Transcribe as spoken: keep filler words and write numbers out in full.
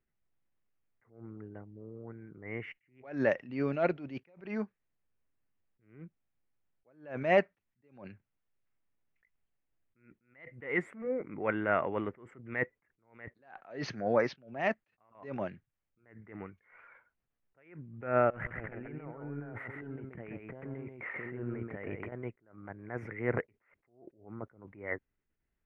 توم ليمون ماشي. ولا ليوناردو دي كابريو، مم. ولا مات ديمون؟ م- مات ده اسمه ولا ولا تقصد مات ان هو مات؟ لا اسمه، هو اسمه مات اه ديمون. مات ديمون. طيب آه، خلينا قلنا فيلم تايتانيك. فيلم تايتانيك لما الناس غرقت فوق وهم كانوا بيعزوا،